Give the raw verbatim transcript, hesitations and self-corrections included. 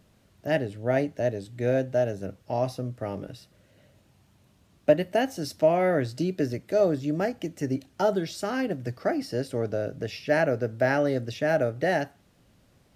That is right, that is good, that is an awesome promise. But if that's as far or as deep as it goes, you might get to the other side of the crisis, or the, the shadow, the valley of the shadow of death,